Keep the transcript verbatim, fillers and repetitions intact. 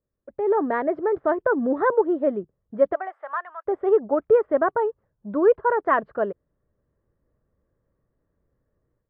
Hotel management ସହିତ ମୁହାଁମୁହିଁ ହେଲି ଯେତେବେଳେ ସେମାନେ ମୋତେ ସେହି ଗୋଟିଏ ସେବା ପାଇଁ ଦୁଇ ଥର ଚାର୍ଜ କଲେ।